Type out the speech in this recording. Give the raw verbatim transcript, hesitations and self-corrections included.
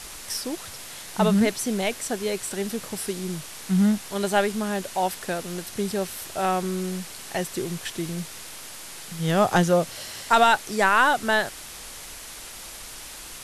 gesucht, aber mhm. Pepsi Max hat ja extrem viel Koffein. Mhm. Und das habe ich mir halt aufgehört und jetzt bin ich auf ähm, Eistee umgestiegen. Ja, also... Aber ja, mein,